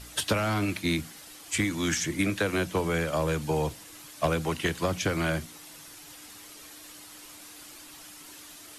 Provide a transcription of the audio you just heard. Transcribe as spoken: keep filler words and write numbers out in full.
stránky, či už internetové, alebo, alebo tie tlačené.